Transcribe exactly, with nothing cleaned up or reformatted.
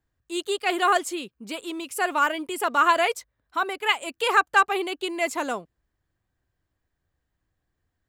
ई की कहि रहल छी जे ई मिक्सर वारंटीसँ बाहर अछि? हम एकरा एके हप्ता पहिने कीनने छलहुँ!